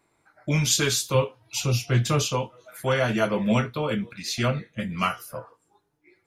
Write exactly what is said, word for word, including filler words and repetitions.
Un sexto sospechoso fue hallado muerto en prisión en marzo.